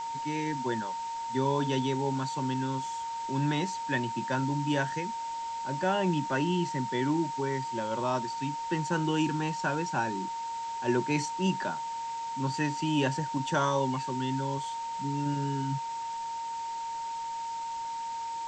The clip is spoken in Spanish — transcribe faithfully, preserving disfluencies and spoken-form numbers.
Que bueno, yo ya llevo más o menos un mes planificando un viaje. Acá en mi país, en Perú, pues la verdad estoy pensando irme, ¿sabes? Al, a lo que es Ica. No sé si has escuchado más o menos. mm,